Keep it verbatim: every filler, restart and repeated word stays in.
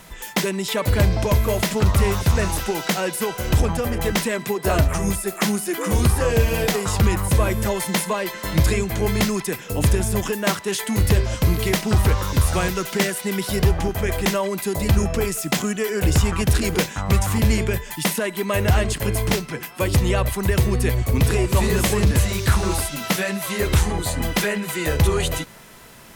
Denn ich hab keinen Bock auf Punkt in Flensburg. Also runter mit dem Tempo, dann cruise, cruise, cruise. Ich mit zweitausendzwei Umdrehung pro Minute auf der Suche nach der Stute und geb Hufe. Mit zweihundert P S nehm ich jede Puppe genau unter die Lupe. Ist sie brüde, ölig, ihr Getriebe mit viel Liebe. Ich zeige meine Einspritzpumpe, weich nie ab von der Route und dreh noch wir eine Runde. Wir sind die Coolsten, wenn wir cruisen, wenn wir durch die